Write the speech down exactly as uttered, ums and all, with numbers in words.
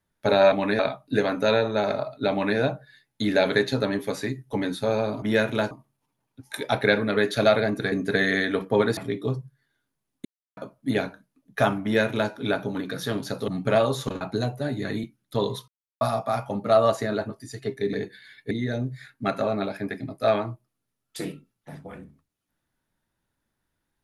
para la moneda, levantara la, la moneda, y la brecha también fue así. Comenzó a enviarla, a crear una brecha larga entre, entre los pobres y ricos, y a cambiar la, la comunicación. O sea, comprados sobre la plata, y ahí todos, pa, pa, comprado, hacían las noticias que querían, mataban a la gente que mataban. Sí, tal cual.